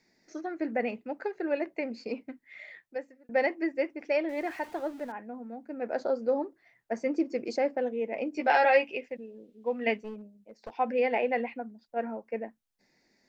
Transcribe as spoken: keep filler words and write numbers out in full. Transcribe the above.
خصوصًا في البنات، ممكن في الولاد تمشي بس في البنات بالذات بتلاقي الغيرة حتى غصبٍ عنهم، ممكن ما يبقاش قصدهم، بس أنتِ بتبقي شايفة الغيرة. أنتِ بقى رأيِك إيه في الجملة دي، إن الصحاب هي العيلة اللي إحنا بنختارها وكده؟